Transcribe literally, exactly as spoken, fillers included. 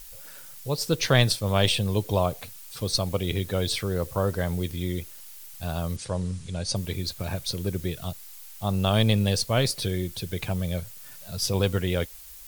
What's the transformation look like for somebody who goes through a program with you, um, from, you know, somebody who's perhaps a little bit un- unknown in their space to, to becoming a, a celebrity?